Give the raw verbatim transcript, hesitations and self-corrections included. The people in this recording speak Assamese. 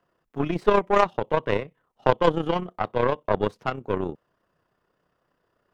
পুলিচৰ পৰা সততে শতযোজন আঁতৰত অৱস্থান কৰোঁ।